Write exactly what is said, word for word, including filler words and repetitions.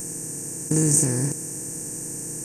Loser.